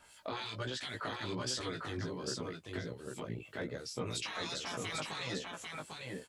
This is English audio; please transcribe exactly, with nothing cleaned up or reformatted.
Uh, but just kind of cracking uh, about some of the things that were some of the things that were funny, I guess. I'm just trying to find the funny in it.